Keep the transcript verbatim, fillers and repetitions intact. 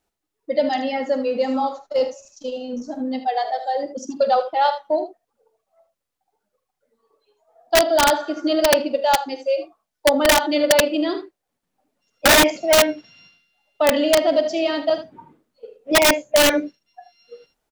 बेटा money as a medium of exchange हमने पढ़ा था कल, इसमें कोई डाउट है आपको? कल क्लास किसने लगाई थी बेटा आप में से? कोमल आपने लगाई थी ना? Yes ma'am. पढ़ लिया था बच्चे यहाँ तक? Yes ma'am.